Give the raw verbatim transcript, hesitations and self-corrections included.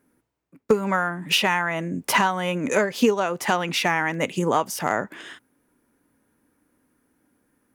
Boomer Sharon telling or Hilo telling Sharon that he loves her.